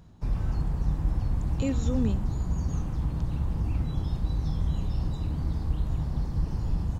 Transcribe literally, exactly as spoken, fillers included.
Изуми.